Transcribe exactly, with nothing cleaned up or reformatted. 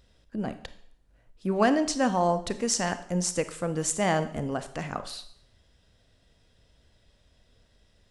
Good night. He went into the hall, took his hat and stick from the stand, and left the house.